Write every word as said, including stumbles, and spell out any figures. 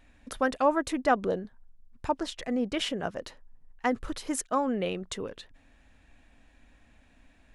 went over to Dublin, published an edition of it, and put his own name to it.